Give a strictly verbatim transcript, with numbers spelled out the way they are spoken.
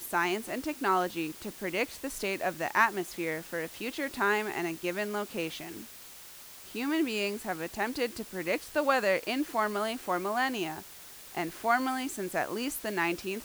science and technology to predict the state of the atmosphere for a future time and a given location. Human beings have attempted to predict the weather informally for millennia, and formally since at least the nineteenth